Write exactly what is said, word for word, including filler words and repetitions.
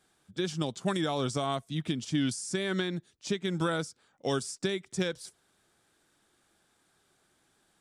Additional twenty dollars off. You can choose salmon, chicken breast, or steak tips.